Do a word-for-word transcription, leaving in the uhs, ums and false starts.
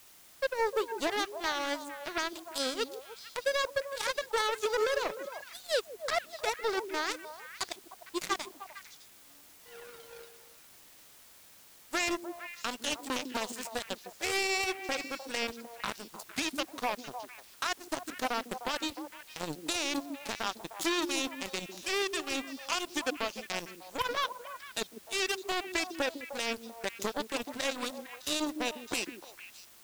Put all the yellow flowers around the edge, and then I'll put the other flowers in the middle. Yes, I think that will look nice. Okay, you cut it. Then, I'm going to make my sister a big paper plate out of this piece of cardboard. I just have to cut out the body, and then cut out the two wings, and then sew the wings onto the body, and voila! A beautiful big paper plane that Toko can play with in her beach.